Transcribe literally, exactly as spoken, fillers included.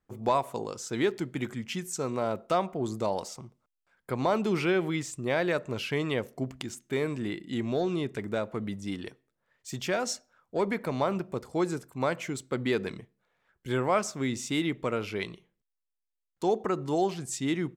в Баффало, советую переключиться на Тампу с Далласом. Команды уже выясняли отношения в Кубке Стэнли, и Молнии тогда победили. Сейчас обе команды подходят к матчу с победами, прервав свои серии поражений. Кто продолжит серию